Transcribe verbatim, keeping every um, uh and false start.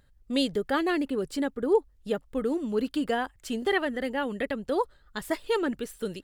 మీ దుకాణానికి వచ్చినప్పుడు ఎప్పుడూ మురికిగా, చిందరవందరగా ఉండటంతో అసహ్యమనిపిస్తుంది.